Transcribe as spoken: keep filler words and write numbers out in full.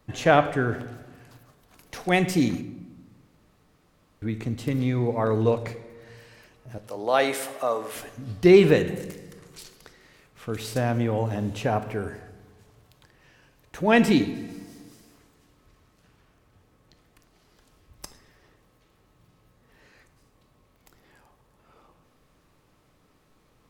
Chapter twenty. We continue our look at the life of David. First Samuel and chapter twenty.